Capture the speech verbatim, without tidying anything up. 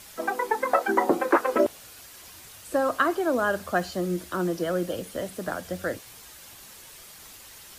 So I get a lot of questions on a daily basis about different